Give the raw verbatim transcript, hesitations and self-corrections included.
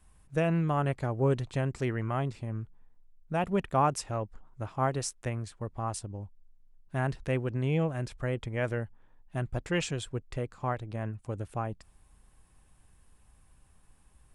Then Monica would gently remind him that with God's help the hardest things were possible, and they would kneel and pray together, and Patricius would take heart again for the fight.